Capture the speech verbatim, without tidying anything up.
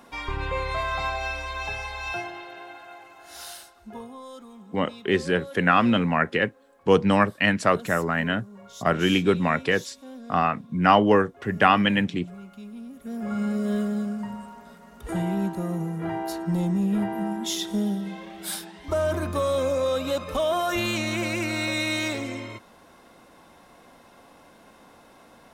is a phenomenal market. Both North and South Carolina are really good markets. Um, now we're predominantly